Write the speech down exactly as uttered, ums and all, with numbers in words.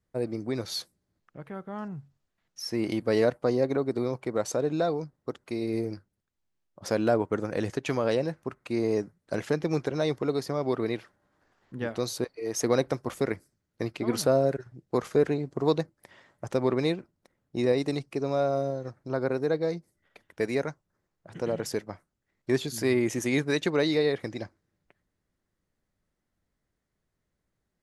de pingüinos. Ah, qué bacán. Sí, y para llegar para allá creo que tuvimos que pasar el lago, porque, o sea, el lago, perdón, el estrecho de Magallanes, porque al frente de Punta Arenas hay un pueblo que se llama Porvenir. Ya. Entonces eh, se conectan por ferry. Tenéis que Ah, bueno. cruzar por ferry, por bote, hasta Porvenir, y de ahí tenéis que tomar la carretera que hay, que es de tierra, hasta la reserva. Y de hecho, Ya. si, si seguís derecho por ahí, llegáis a Argentina.